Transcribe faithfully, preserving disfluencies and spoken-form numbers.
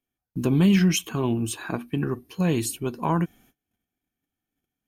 The major stones have been replaced with artificial